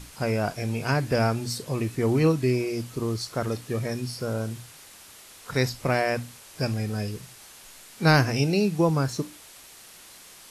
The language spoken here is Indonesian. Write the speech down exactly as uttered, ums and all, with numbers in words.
kayak Amy Adams, Olivia Wilde, terus Scarlett Johansson, Chris Pratt, dan lain-lain. Nah, ini gue masuk